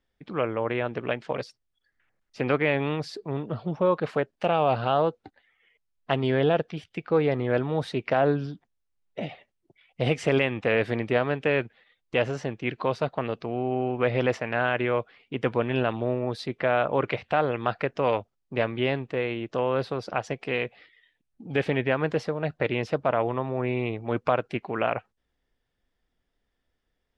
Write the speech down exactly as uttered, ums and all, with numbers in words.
título, el Ori and the Blind Forest. Siento que es un, es un juego que fue trabajado a nivel artístico y a nivel musical. eh, es excelente, definitivamente te hace sentir cosas cuando tú ves el escenario y te ponen la música orquestal, más que todo, de ambiente y todo eso hace que definitivamente sea una experiencia para uno muy, muy particular.